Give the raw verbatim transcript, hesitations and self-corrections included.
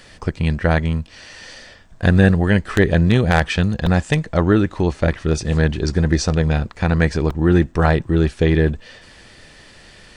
clicking and dragging. And then we're going to create a new action, and I think a really cool effect for this image is going to be something that kind of makes it look really bright, really faded.